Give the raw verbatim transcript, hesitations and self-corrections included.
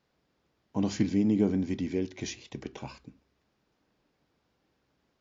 Und noch viel weniger, wenn wir die Weltgeschichte betrachten.